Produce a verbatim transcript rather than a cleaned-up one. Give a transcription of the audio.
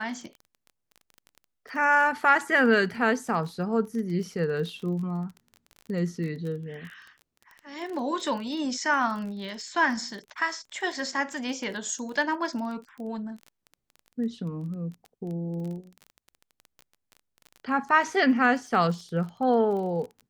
关系。他发现了他小时候自己写的书吗？类似于这种。哎，某种意义上也算是，他是确实是他自己写的书，但他为什么会哭呢？为什么会哭？他发现他小时候